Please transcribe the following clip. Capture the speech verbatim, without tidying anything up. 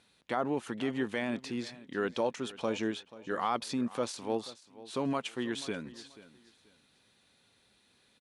God will forgive your vanities, your adulterous pleasures, your obscene festivals, so much for your sins.